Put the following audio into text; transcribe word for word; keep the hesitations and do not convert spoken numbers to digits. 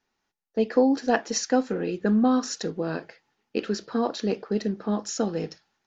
They called that discovery the "master work"; it was part liquid and part solid.